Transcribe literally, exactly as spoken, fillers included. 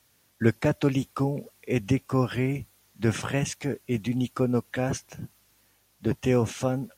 Le Catholicon est décoré de fresques et d'une iconostase de Théophane